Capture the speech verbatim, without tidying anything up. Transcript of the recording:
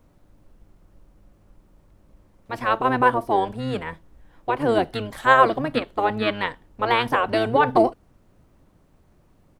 มาเช้าป้าแม่บ้านเขาฟ้องพี่นะว่าเธอกินข้าวแล้วก็ไม่เก็บตอนเย็นน่ะแมลงสาบเดินว่อนโต๊ะ